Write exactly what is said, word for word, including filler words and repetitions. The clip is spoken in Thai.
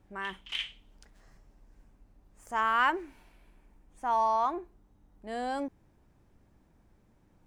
มาสามสองหนึ่ง